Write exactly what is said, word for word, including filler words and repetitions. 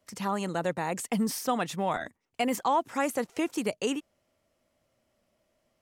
Italian leather bags, and so much more. And is all priced at fifty to eighty